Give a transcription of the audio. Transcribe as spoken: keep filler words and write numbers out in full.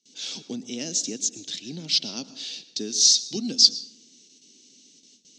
Und er ist jetzt im Trainerstab des Bundes.